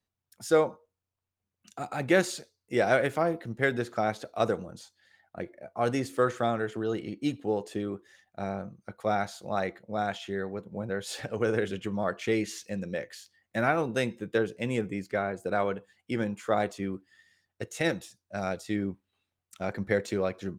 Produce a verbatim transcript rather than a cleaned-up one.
So, I I guess, yeah, if I compared this class to other ones, like, are these first rounders really e equal to, um, a class like last year with when there's where there's a Ja'Marr Chase in the mix? And I don't think that there's any of these guys that I would even try to attempt, uh, to, uh, compare to, like, Ja